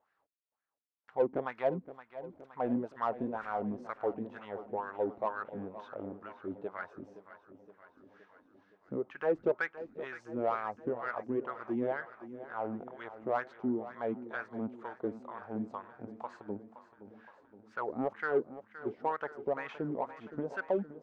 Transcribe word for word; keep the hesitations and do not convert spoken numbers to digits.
Welcome again. My name is Martin and I'm a support engineer for low power and silent Bluetooth devices. So today's topic is uh, firmware upgrade over the air, and we have tried to make as much focus on hands-on as possible. So after the short explanation of the principle,